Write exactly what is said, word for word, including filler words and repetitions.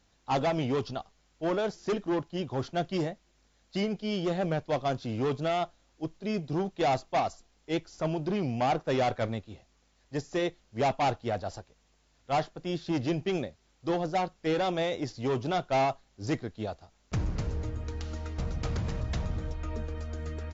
आगामी योजना polar silk road की घोषणा की है। चीन की यह महत्वाकांक्षी योजना उत्तरी ध्रुव के आसपास एक समुद्री मार्ग तैयार करने की है, जिससे व्यापार किया जा सके। राष्ट्रपति शी जिनपिंग ने दो हज़ार तेरह में इस योजना का जिक्र किया था।